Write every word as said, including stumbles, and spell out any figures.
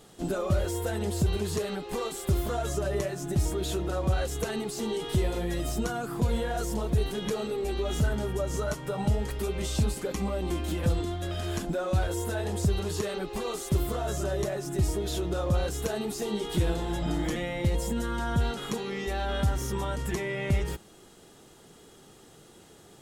Давай останемся друзьями, просто фраза, я здесь слышу. Давай останемся никем, ведь нахуя смотреть влюбленными глазами в глаза тому, кто без чувств как манекен. Давай останемся друзьями, просто фраза, я здесь слышу. Давай останемся никем, ведь нахуя смотреть